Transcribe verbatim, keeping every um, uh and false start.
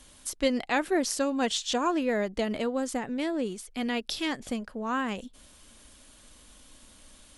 It's been ever so much jollier than it was at Millie's, and I can't think why.